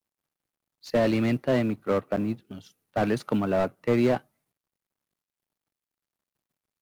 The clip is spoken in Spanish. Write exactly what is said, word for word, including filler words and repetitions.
Se alimenta de microorganismos, tales como la bacteria